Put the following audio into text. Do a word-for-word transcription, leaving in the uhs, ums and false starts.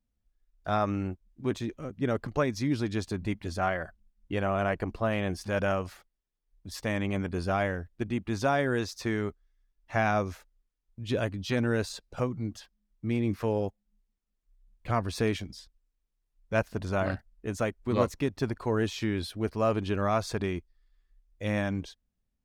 um, which, uh, you know, complaint's usually just a deep desire, you know, and I complain instead of standing in the desire. The deep desire is to have g- like generous, potent, meaningful conversations. That's the desire. Right. It's like, well, let's get to the core issues with love and generosity, and